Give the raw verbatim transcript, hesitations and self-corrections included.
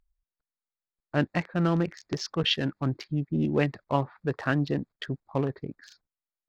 An economics discussion on T V went off the tangent to politics.